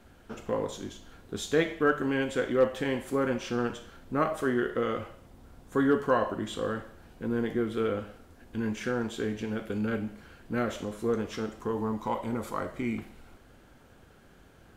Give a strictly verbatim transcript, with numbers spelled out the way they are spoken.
policies. The state recommends that you obtain flood insurance not for your uh, for your property, sorry, and then it gives a an insurance agent at the N A National Flood Insurance Program called N F I P.